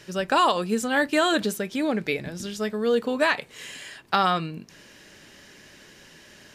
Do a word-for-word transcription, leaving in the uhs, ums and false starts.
He was like, oh, he's an archaeologist like you want to be. And it was just like a really cool guy. Um,